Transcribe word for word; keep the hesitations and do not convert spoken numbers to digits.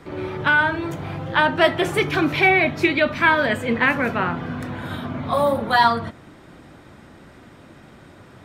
Um, uh, but does it compare to your palace in Agrabah? Oh, well,